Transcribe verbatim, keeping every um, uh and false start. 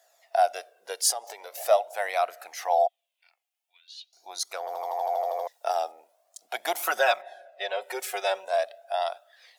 uh, that that something that felt very out of control was was going on. Um, but good for them, you know. Good for them that uh,